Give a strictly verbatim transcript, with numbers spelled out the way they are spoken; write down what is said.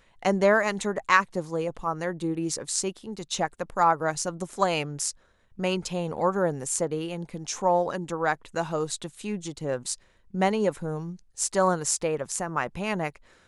and there entered actively upon their duties of seeking to check the progress of the flames, maintain order in the city, and control and direct the host of fugitives, many of whom, still in a state of semi-panic,